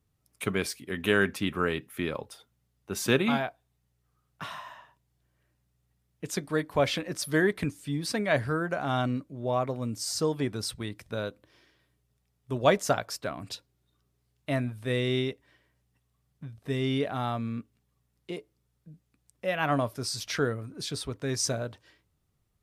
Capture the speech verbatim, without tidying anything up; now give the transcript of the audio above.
Comiskey or guaranteed rate field? The city? I, it's a great question. It's very confusing. I heard on Waddle and Sylvie this week that the White Sox don't, and they they um it, and I don't know if this is true. It's just what they said.